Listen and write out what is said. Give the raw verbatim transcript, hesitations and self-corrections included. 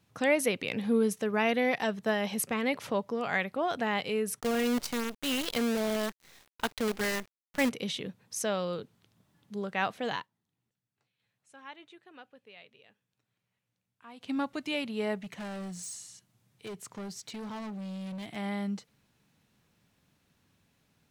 Clara Zabian, who is the writer of the Hispanic Folklore article that is going to be in the October print issue. So look out for that. So how did you come up with the idea? I came up with the idea because it's close to Halloween, and